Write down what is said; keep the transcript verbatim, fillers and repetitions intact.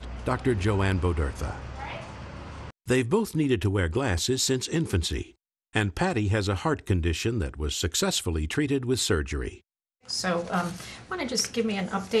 Doctor Joanne Bodertha. They've both needed to wear glasses since infancy, and Patty has a heart condition that was successfully treated with surgery. So, um, want to just give me an update